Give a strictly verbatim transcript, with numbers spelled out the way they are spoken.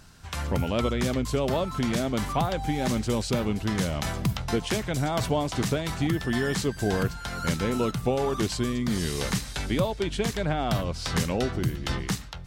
From eleven a.m. until one p.m. and five p.m. until seven p.m. The Chicken House wants to thank you for your support, and they look forward to seeing you. The Opie Chicken House in Opie.